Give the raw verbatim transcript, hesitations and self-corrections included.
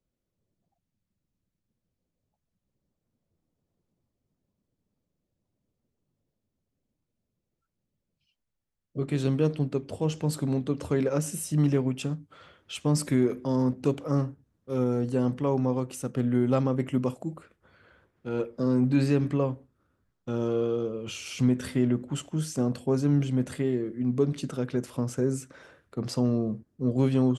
Ok, j'aime bien ton top trois. Je pense que mon top trois il est assez similaire au tien. Je pense que en top un, euh, il y a un plat au Maroc qui s'appelle le lame avec le barkouk. Euh, un deuxième plat, euh, je mettrais le couscous. Et un troisième, je mettrais une bonne petite raclette française. Comme ça, on, on revient aux